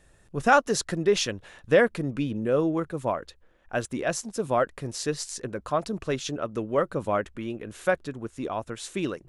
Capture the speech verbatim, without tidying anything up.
Without this condition, there can be no work of art, as the essence of art consists in the contemplation of the work of art being infected with the author's feeling.